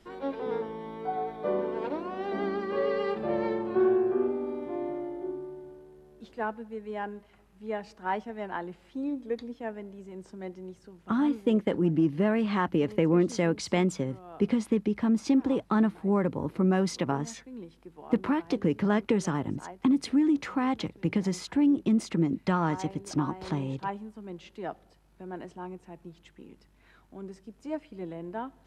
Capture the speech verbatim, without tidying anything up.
Ich glaube, wir wären, wir Streicher wären alle viel glücklicher, wenn diese Instrumente nicht so I think that we'd be very happy if they weren't so expensive, because they've become simply unaffordable for most of us. They're practically collector's items, and it's really tragic because a string instrument dies if it's not played. Ein Streichinstrument stirbt, wenn man es lange Zeit nicht spielt. Und es gibt sehr viele Länder,